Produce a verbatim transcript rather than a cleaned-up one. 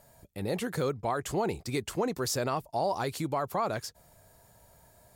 and enter code B A R twenty to get twenty percent off all I Q Bar products